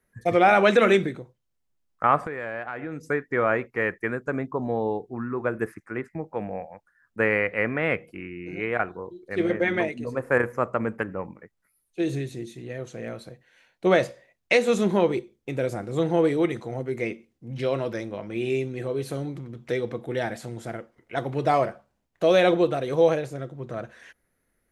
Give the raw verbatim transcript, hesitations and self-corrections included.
O sea, tú le das la vuelta al olímpico. Ah, sí, eh, hay un sitio ahí que tiene también como un lugar de ciclismo como de M X Ujú. y algo. Sí, M- no, no B M X, me sí. sé exactamente el nombre. Sí, sí, sí, sí, ya yo sé, ya yo sé. Tú ves, eso es un hobby interesante, es un hobby único, un hobby que yo no tengo. A mí mis hobbies son, te digo, peculiares, son usar la computadora. Todo es la computadora, yo juego ajedrez en la computadora.